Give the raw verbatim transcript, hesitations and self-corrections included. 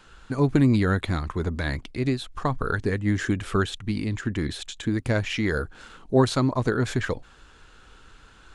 In opening your account with a bank, it is proper that you should first be introduced to the cashier or some other official.